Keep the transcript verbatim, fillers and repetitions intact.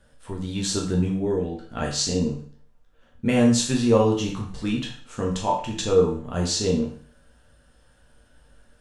For the use of the new world I sing. Man's physiology complete, from top to toe I sing.